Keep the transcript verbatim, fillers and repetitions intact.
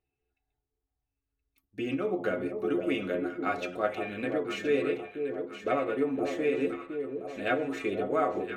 Baine obugabe burikwingana aha kikwatiraine n'eby'obushwere, baaba bari omu bushwere naye obushwere bwabo